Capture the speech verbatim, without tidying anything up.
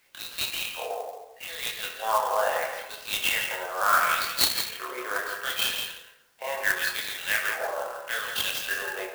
people, periods of long legs with the enchantment of rhymes, the reader expression, and your everyone, barrel chested and big